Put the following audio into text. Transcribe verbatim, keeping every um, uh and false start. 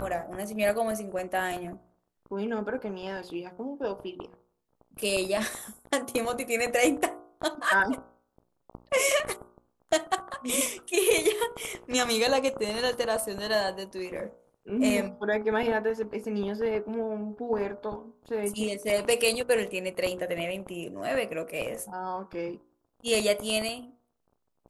señora, una señora como de cincuenta años, Uy, no, pero qué miedo, eso ya es como pedofilia. que ella, Timothy tiene treinta, Ah, que ella, mi amiga la que tiene la alteración de la edad de Twitter. Em, no, pero es que imagínate, ese, ese niño se ve como un puberto, se ve sí, él se ve chiquito. pequeño, pero él tiene treinta, tiene veintinueve creo que es. Ah, ok. Y ella tiene